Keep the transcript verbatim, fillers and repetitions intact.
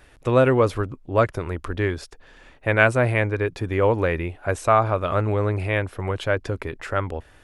The letter was reluctantly produced, and as I handed it to the old lady, I saw how the unwilling hand from which I took it trembled.